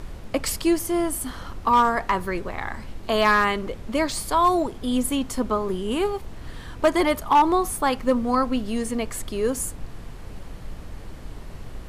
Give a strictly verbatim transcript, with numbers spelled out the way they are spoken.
Excuses are everywhere, and they're so easy to believe, but then it's almost like the more we use an excuse,